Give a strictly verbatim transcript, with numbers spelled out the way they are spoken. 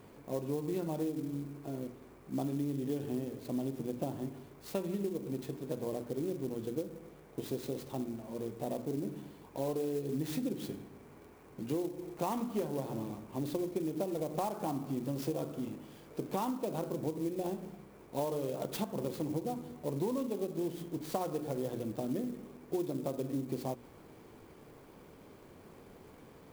और जो भी हमारे माननीय लीडर हैं, सम्मानित नेता हैं, सभी लोग अपने क्षेत्र का दौरा करेंगे, दोनों जगह, कुशेश्वर स्थान और तारापुर में। और निश्चित रूप से जो काम किया हुआ हमारा, हम सब के नेता लगातार काम किए, जनसेवा की है, तो काम के आधार पर वोट मिलना है और अच्छा प्रदर्शन होगा। और दोनों जगह जो उत्साह देखा गया है जनता में, वो जनता दल के साथ